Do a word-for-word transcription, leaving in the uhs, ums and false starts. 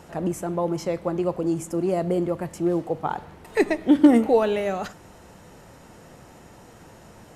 kabisa ambao umeshawahi kuandikwa kwenye historia ya bendi wakati wewe uko pale? Kuolewa.